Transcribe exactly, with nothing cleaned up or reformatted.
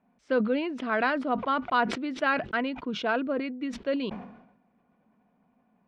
सगळीं झाडां झोपां पाचवीचार आनी खुशालभरीत दिसतलीं.